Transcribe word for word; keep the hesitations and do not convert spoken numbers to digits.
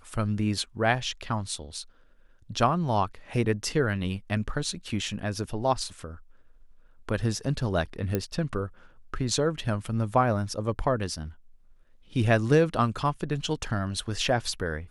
from these rash counsels. John Locke hated tyranny and persecution as a philosopher, but his intellect and his temper preserved him from the violence of a partisan. He had lived on confidential terms with Shaftesbury,